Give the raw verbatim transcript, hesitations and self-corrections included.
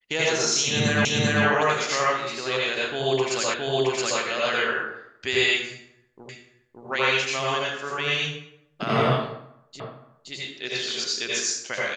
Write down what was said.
He has a scene in there, in there where the truck is dealing with Deadpool, which is like cool, which is like another big range moment for me. Um, it's just, it's